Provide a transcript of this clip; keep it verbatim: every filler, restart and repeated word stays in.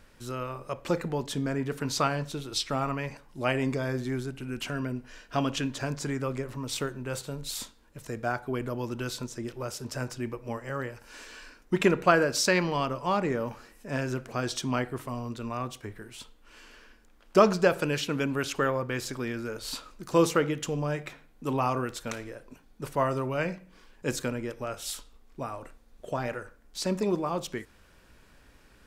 It's uh, applicable to many different sciences, astronomy. Lighting guys use it to determine how much intensity they'll get from a certain distance. If they back away double the distance, they get less intensity but more area. We can apply that same law to audio as it applies to microphones and loudspeakers. Doug's definition of inverse square law basically is this. The closer I get to a mic, the louder it's going to get. The farther away, it's going to get less loud, quieter. Same thing with loudspeakers.